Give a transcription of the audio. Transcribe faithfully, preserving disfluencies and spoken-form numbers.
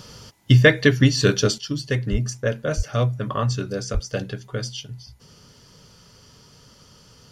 Effective researchers choose techniques that best help them answer their substantive questions.